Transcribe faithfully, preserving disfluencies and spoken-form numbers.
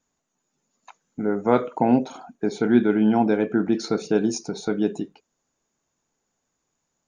Le vote contre est celui de l'Union des républiques socialistes soviétiques.